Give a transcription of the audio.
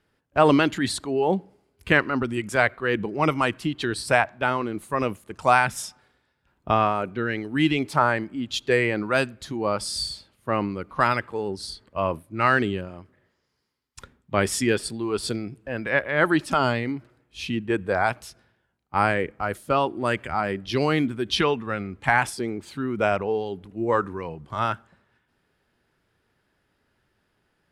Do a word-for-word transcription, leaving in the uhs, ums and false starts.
elementary school. Can't remember the exact grade, but one of my teachers sat down in front of the class uh, during reading time each day and read to us from the Chronicles of Narnia by C S Lewis. And, and every time she did that, I, I felt like I joined the children passing through that old wardrobe, huh?